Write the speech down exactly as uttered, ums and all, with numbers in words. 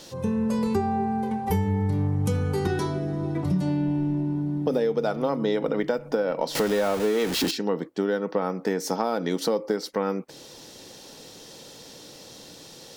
හොඳයි ඔබ දන්නවා මේ වන විටත් ඔස්ට්‍රේලියාවේ විශේෂයෙන්ම වික්ටෝරියානු ප්‍රාන්තයේ සහ නිව් සවුත් වේල්ස් ප්‍රාන්තයේ